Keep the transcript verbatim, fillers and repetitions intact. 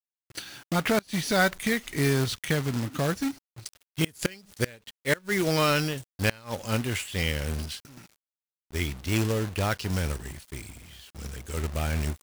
My trusty sidekick is Kevin McCarthy. You think that everyone now understands the dealer documentary fees when they go to buy a new